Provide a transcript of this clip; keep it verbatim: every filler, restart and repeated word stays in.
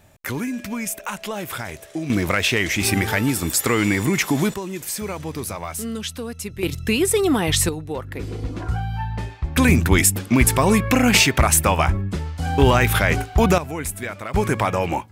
Clean Twist от Lifehide. Умный вращающийся механизм, встроенный в ручку, выполнит всю работу за вас. Ну что, теперь ты занимаешься уборкой? Clean Twist. Мыть полы проще простого. Lifehide. Удовольствие от работы по дому.